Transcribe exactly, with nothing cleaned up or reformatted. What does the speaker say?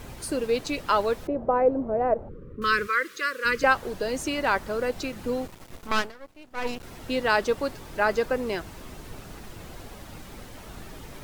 सुरवेची आवडटी बायल म्हळ्यार मारवाडच्या राजा उदयसिंह राठौराची धूव मानवती बाई ही राजपूत राजकन्या.